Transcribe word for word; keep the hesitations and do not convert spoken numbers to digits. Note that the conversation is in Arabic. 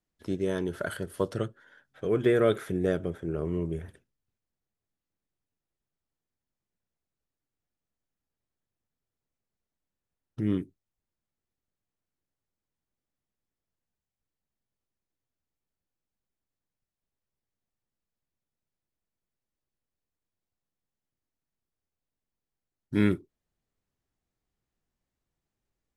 جديد يعني في آخر فترة. فقول لي إيه رأيك في اللعبة في العموم يعني. مم. مم.